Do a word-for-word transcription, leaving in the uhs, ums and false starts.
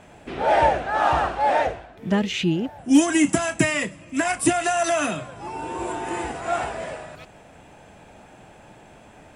Dar și unitate națională!